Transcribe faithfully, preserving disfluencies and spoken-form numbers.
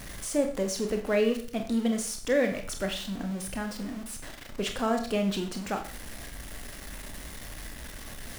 said this with a grave and even a stern expression on his countenance, which caused Genji to drop.